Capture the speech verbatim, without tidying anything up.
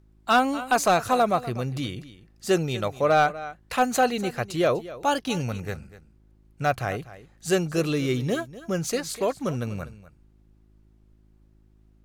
आं आसा खालामाखैमोन दि जोंनि नखरा थानसालिनि खाथियाव पार्किं मोनगोन, नाथाय जों गोरलैयैनो मोनसे स्लट मोनदोंमोन।